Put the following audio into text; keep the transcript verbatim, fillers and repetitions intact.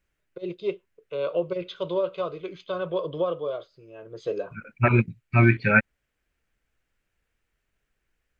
Belki e, o Belçika duvar kağıdıyla üç tane bo- duvar boyarsın yani mesela. Tabii, tabii ki.